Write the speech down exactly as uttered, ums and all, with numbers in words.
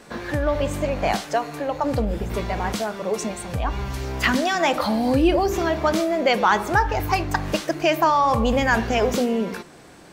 클롭 있을 때였죠. 클롭 감독님 있을 때 마지막으로 우승했었네요. 작년에 거의 우승할 뻔했는데 마지막에 살짝 삐끗해서 미넨한테 우승